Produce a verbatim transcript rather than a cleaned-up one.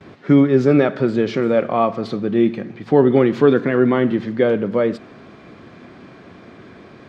who is in that position or that office of the deacon. Before we go any further, can I remind you, if you've got a device,